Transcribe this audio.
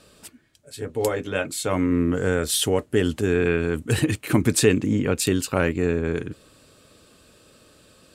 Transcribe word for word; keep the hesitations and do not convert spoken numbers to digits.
Altså, jeg bor i et land, som er sortbælte kompetent i at tiltrække